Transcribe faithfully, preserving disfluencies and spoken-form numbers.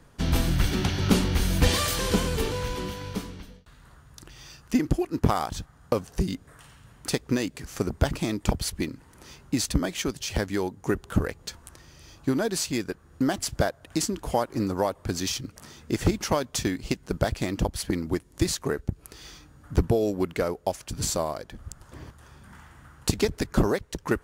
The important part of the technique for the backhand topspin is to make sure that you have your grip correct. You'll notice here that Matt's bat isn't quite in the right position. If he tried to hit the backhand topspin with this grip, the ball would go off to the side. To get the correct grip